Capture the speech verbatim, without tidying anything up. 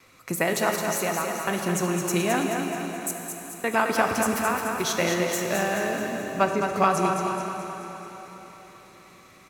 Gesellschaft ist sehr langweilig und solitär. Da glaube ich auch diesen Frage gestellt, äh, was ist quasi